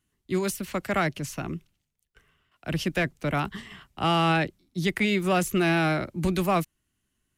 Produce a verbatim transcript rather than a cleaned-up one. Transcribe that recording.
Іосифа Каракіса, архітектора, який, власне, будував